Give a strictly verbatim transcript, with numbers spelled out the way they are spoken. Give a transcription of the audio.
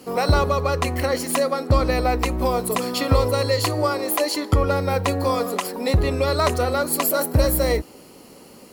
na lava va ti-crush se va ntolela tiphondzo xilondza lexiwani se xi tlula na tikhondzo ni tinwela byala susa stress